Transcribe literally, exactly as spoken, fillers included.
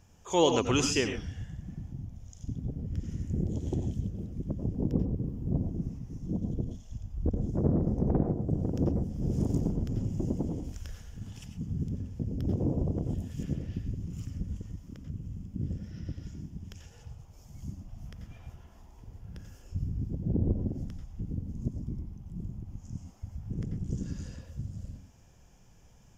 Холодно, плюс семь.